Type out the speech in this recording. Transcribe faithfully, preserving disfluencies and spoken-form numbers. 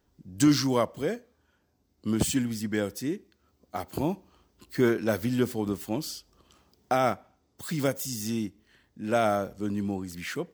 Deux jours après, M. Louis Berthier apprend que la ville de Fort-de-France a privatisé l'avenue Maurice Bishop